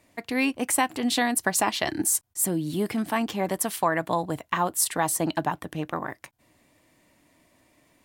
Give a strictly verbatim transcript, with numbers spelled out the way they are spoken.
Directory accept insurance for sessions, so you can find care that's affordable without stressing about the paperwork.